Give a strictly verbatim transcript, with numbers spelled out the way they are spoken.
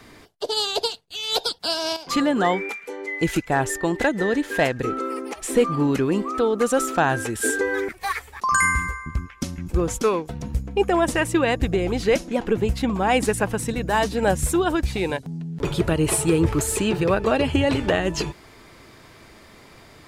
Tilenol. Eficaz contra dor e febre. Seguro em todas as fases. Gostou? Então acesse o app B M G e aproveite mais essa facilidade na sua rotina. O que parecia impossível agora é realidade.